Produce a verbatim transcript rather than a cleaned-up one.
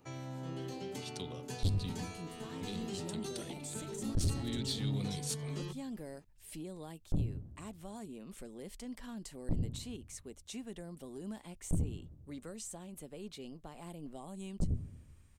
人がちょっとプレイしてみたいみたいな、そういう需要がないですかね。Look younger, feel like you. Add volume for lift and contour in the cheeks with Juvederm Voluma X C. Reverse signs of aging by adding volume to